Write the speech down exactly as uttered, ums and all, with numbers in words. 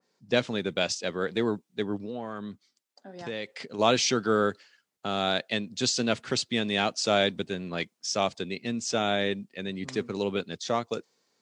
definitely the best ever. They were, they were warm, oh, yeah. thick, a lot of sugar, uh, and just enough crispy on the outside, but then like soft on the inside. And then you mm. dip it a little bit in the chocolate